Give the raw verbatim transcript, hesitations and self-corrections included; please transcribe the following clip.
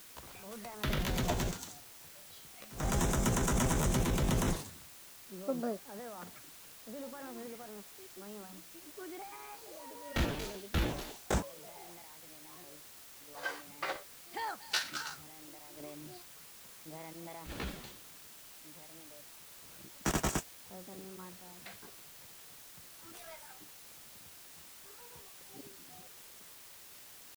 अरे वाह मुझे ऊपर में मुझे ऊपर में वहीं वहीं कुछ रे घर अंदर आ घर में देख पैसा नहीं मार रहा है